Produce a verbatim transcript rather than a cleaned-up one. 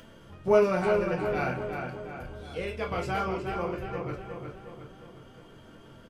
puedo dejar de mencionar el que ha pasado últimamente